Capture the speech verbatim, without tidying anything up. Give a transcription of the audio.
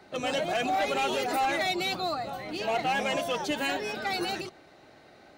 तो मैंने भयमुक्त बना देखा है, माताएं बहनें सुरक्षित हैं।